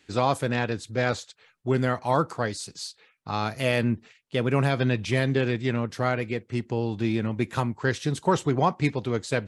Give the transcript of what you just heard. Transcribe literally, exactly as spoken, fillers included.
is often at its best when there are crises. Uh, and again, we don't have an agenda to, you know, try to get people to, you know, become Christians. Of course, we want people to accept